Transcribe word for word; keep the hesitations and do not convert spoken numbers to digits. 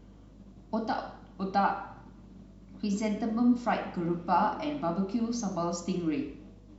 Otak Otak Chrysanthemum Fried Garoupa and Barbecue Sambal Sting Ray